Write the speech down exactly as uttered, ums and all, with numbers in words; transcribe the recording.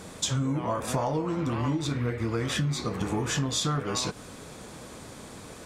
Two are following the rules and regulations of devotional service